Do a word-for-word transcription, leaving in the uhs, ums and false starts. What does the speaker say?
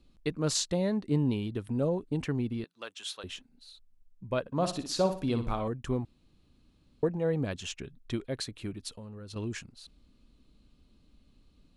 It must stand in need of no intermediate legislations, but must itself be empowered to employ ordinary magistrate to execute its own resolutions.